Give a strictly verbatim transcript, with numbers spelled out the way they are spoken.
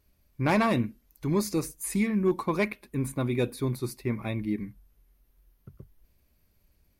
Nein, nein, du musst das Ziel nur korrekt ins Navigationssystem eingeben.